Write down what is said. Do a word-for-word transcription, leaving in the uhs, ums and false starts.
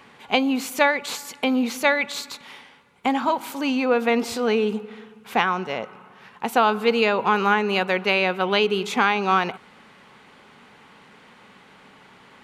And you searched and you searched, and hopefully you eventually found it. I saw a video online the other day of a lady trying on